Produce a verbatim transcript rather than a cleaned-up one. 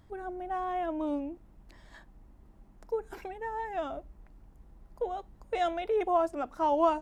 กูทำไม่ได้อะมึงกูทำไม่ได้อะกูว่ากูยังไม่ดีพอสำหรับเขาอะ